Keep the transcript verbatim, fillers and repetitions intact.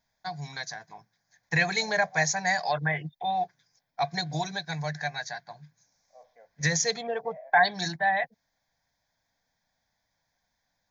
घूमना चाहता हूँ। ट्रेवलिंग मेरा पैशन है और मैं इसको अपने गोल में कन्वर्ट करना चाहता हूँ। Okay, okay. जैसे भी मेरे को टाइम मिलता है